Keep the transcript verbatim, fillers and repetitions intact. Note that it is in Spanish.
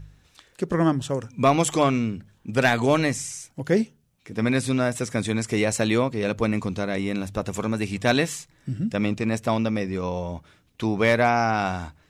¿Qué programamos ahora? Vamos con Dragones. Ok. Que también es una de estas canciones que ya salió, que ya la pueden encontrar ahí en las plataformas digitales. Uh-huh. También tiene esta onda medio tubera,